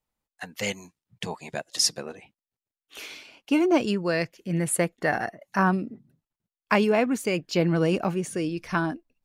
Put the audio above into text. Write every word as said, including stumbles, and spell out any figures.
and then talking about the disability. Given that you work in the sector, um, are you able to say generally, obviously you can't